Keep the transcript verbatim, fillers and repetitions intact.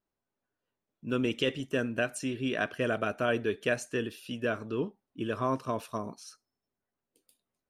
Nommé capitaine d'artillerie après la bataille de Castelfidardo, il rentre en France.